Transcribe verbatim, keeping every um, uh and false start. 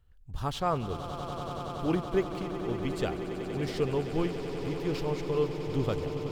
ভাষা আন্দোলন, পরিপ্রেক্ষিত ও বিচার, উনিশশো নব্বই, দ্বিতীয় সংস্করণ, দুহাজার।